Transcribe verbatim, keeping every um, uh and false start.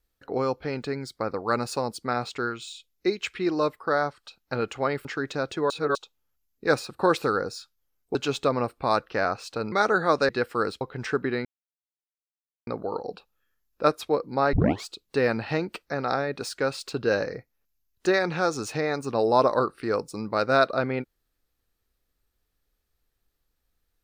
oil paintings by the Renaissance masters, H P Lovecraft, and a twentieth century tattoo artist? Yes, of course there is. Well, it's just Dumb Enough Podcast, and no matter how they differ as well contributing in the world. That's what my guest, Dan Henk, and I discussed today. Dan has his hands in a lot of art fields, and by that I mean